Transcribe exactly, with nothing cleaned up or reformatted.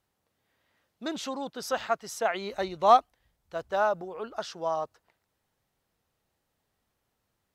من شروط صحة السعي أيضا تتابع الأشواط.